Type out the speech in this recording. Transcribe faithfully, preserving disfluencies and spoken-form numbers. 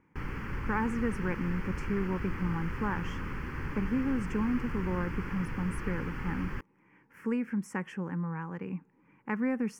For as it is written, the two will become one flesh. But he who is joined to the Lord becomes one spirit with him. Flee from sexual immorality. Every other